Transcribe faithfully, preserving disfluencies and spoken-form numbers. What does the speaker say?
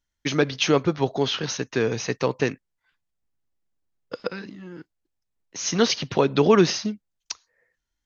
Je m'habitue un peu pour construire cette, euh, cette antenne. Euh, Sinon, ce qui pourrait être drôle aussi,